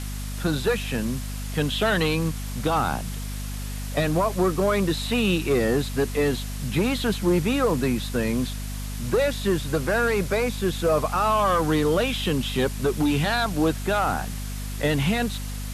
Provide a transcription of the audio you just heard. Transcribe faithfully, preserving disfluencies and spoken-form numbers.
position concerning God. And what we're going to see is that as Jesus revealed these things, this is the very basis of our relationship that we have with God. And hence,